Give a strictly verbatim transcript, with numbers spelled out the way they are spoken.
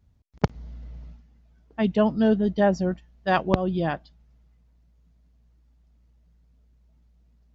I don't know the desert that well yet.